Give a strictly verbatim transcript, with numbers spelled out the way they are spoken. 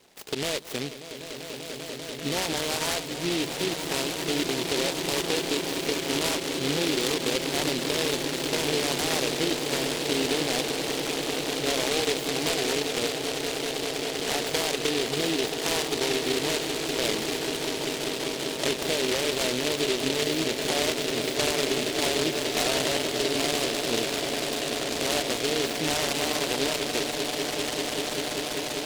connection. Normally I have to use heat pump feeding for that purpose. It's, it's not needed, but having said plenty amount of heat pump feeding, I got to order some more, but I try to be as neat as possible with as much space. Okay, there's our negative need attached and started in place. All I have to do now is to wrap a very small amount of electric